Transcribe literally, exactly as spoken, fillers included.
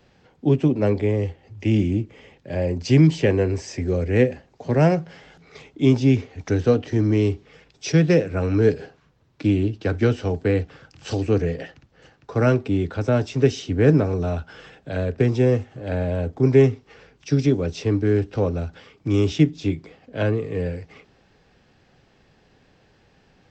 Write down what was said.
우주 난게 디 짐 셔넌 시거레 코랑 인지 저서 투미 최대 랑메 기 잡조 속에 속소래 코랑기 가장 진짜 십에 나라 벤제 군대 주지와 첨부 토라 년십직 아니